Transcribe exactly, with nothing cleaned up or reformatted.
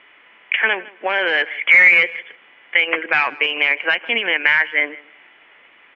kind of one of the scariest things about being there, because I can't even imagine